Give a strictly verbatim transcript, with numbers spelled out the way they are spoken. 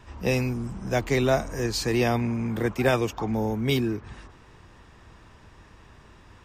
En daquela eh, serían retirados como mil